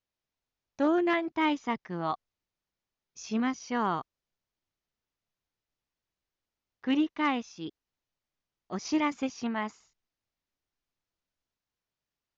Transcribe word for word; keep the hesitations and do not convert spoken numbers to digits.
盗難対策をしましょう。繰り返しお知らせします。